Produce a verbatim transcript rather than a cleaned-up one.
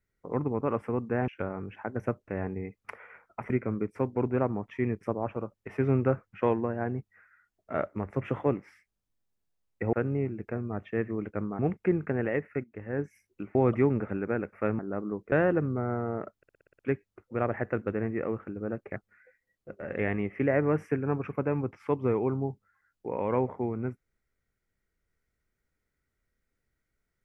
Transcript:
برضه موضوع الإصابات ده يعني مش مش حاجة ثابتة يعني. عفري كان بيتصاب برضه يلعب ماتشين يتصاب عشرة السيزون ده ما شاء الله يعني. آه، ما اتصابش خالص. هو فني اللي كان مع تشافي واللي كان مع ممكن كان العيب في الجهاز اللي هو ديونج، خلي بالك فاهم اللي قبله ده لما فليك بيلعب الحته البدنيه دي قوي، خلي بالك يعني. يعني في لعيبه بس اللي انا بشوفها دايما بتتصاب زي اولمو واراوخو والناس